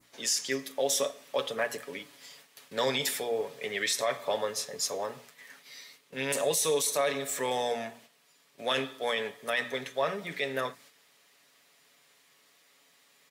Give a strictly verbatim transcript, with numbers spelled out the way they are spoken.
is killed also automatically. No need for any restart commands and so on. Mm, also, starting from one point nine point one, you can now